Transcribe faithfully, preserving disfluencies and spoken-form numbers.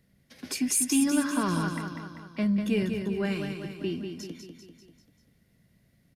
To steal a hog and give away the feet.